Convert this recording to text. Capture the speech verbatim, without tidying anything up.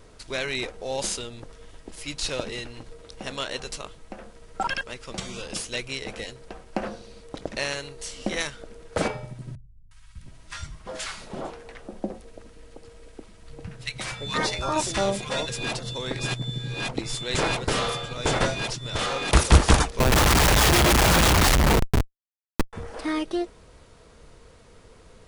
very awesome feature in Hammer Editor. My computer is laggy again. And yeah. Thank you for watching this small small tutorial. Please rate, comment, subscribe, watch my other videos. Target.